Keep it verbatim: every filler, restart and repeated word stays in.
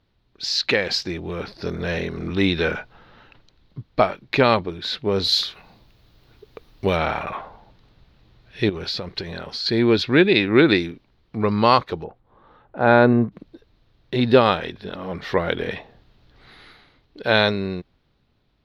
scarcely worth the name leader, but Garbus was, well, he was something else. He was really, really remarkable, and he died on Friday. And